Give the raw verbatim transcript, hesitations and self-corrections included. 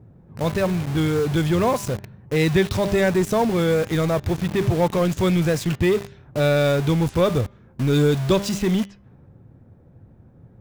en termes de, de violence. Et dès le trente et un décembre, euh, il en a profité pour encore une fois nous insulter, euh, d'homophobes, d'antisémites.